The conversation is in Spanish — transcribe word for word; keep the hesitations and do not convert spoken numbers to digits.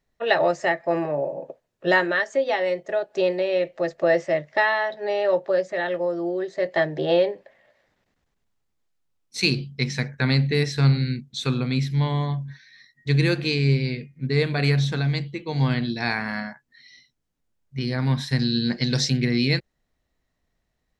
La- O sea, como la masa y adentro tiene, pues puede ser carne o puede ser algo dulce también. Sí, exactamente, son, son lo mismo. Yo creo que deben variar solamente como en la, digamos, en, en los ingredientes.